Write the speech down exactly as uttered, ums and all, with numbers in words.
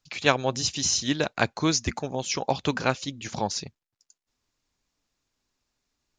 particulièrement difficile à cause des conventions orthographiques du français.